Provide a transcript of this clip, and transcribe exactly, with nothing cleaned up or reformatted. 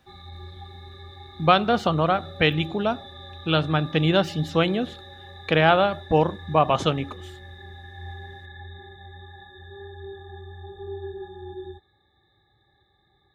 Banda sonora película Las mantenidas sin sueños, creada por Babasónicos.